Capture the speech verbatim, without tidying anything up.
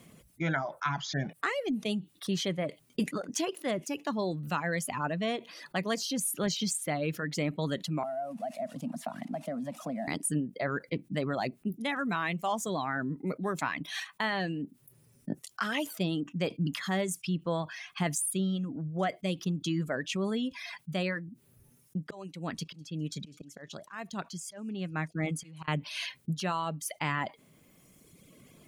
you know, option. I even think, Keisha, that it, take the take the whole virus out of it. Like, let's just let's just say, for example, that tomorrow, like, everything was fine. Like, there was a clearance, and ever, it, they were like, never mind, false alarm, we're fine. Um, I think that because people have seen what they can do virtually, they are going to want to continue to do things virtually. I've talked to so many of my friends who had jobs at